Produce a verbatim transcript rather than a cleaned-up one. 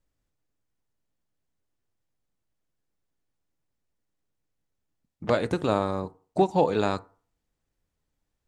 Vậy tức là quốc hội là